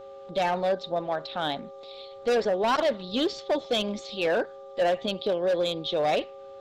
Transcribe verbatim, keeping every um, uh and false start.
downloads one more time. There's a lot of useful things here that I think you'll really enjoy.